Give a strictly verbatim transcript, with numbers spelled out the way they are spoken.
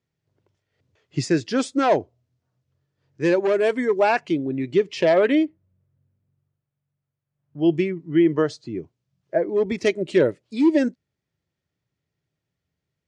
He says, just know that whatever you're lacking when you give charity will be reimbursed to you. It will be taken care of. Even